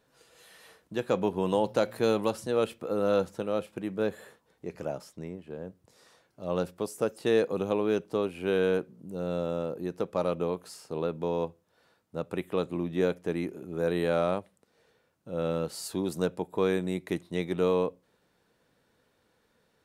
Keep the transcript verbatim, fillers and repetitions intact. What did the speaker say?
Ďakujem Bohu. No tak vlastne váš, ten váš príbeh je krásny, že? Ale v podstate odhaluje to, že je to paradox, lebo napríklad ľudia, ktorí veria, sú znepokojení, keď niekto